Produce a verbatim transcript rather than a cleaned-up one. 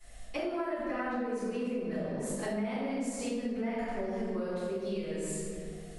In one of Gardner's weaving mills, a man named Stephen Blackpool had worked for years.